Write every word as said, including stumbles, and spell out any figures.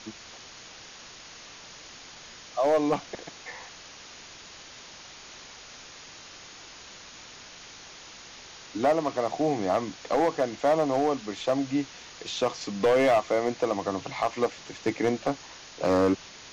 اه والله. لا لما كان اخوهم يا عم، هو كان فعلا هو البرشامجي الشخص الضايع، فاهم انت لما كانوا في الحفلة تفتكر انت؟ آه